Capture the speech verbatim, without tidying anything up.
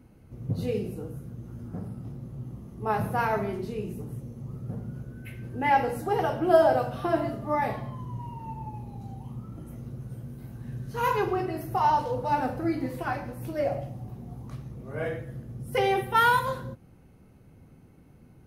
Jesus. My sorry Jesus. Now the sweat of blood upon his brow. Talking with his father while the three disciples slept. Right. Saying, Father,